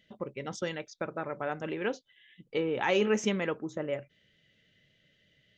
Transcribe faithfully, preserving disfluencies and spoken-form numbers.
porque no soy una experta reparando libros, eh, ahí recién me lo puse a leer.